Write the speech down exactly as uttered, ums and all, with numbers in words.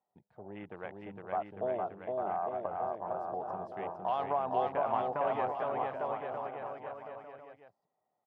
career direction about all uh, focused on the sports industry. I'm Ryan Walker, my fellow guest, fellow guest, fellow guest, fellow guest, fellow guest.